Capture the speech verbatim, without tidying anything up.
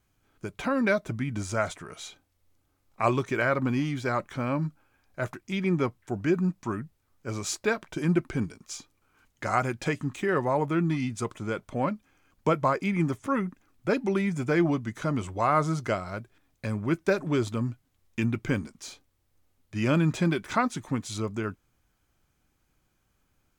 that turned out to be disastrous. I look at Adam and Eve's outcome after eating the forbidden fruit as a step to independence. God had taken care of all of their needs up to that point, but by eating the fruit, they believed that they would become as wise as God, and with that wisdom, independence. The unintended consequences of their